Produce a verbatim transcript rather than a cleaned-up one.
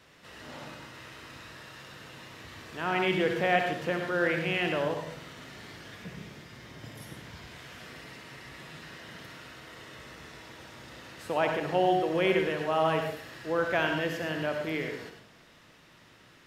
Now I need to attach a temporary handle. So I can hold the weight of it while I work on this end up here.